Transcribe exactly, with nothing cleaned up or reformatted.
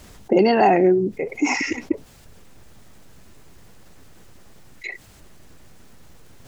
Thế nên là